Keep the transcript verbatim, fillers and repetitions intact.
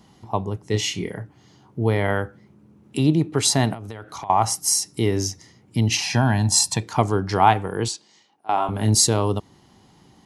public this year, where eighty percent of their costs is insurance to cover drivers. Um, and so the